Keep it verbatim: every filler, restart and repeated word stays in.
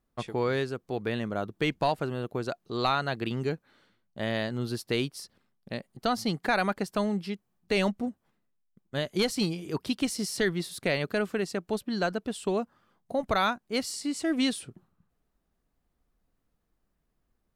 Uma Chegou. coisa, pô, bem lembrado. O PayPal faz a mesma coisa lá na gringa, é, nos States. É, então, assim, cara, é uma questão de tempo. É, e assim, o que, que esses serviços querem? Eu quero oferecer a possibilidade da pessoa comprar esse serviço.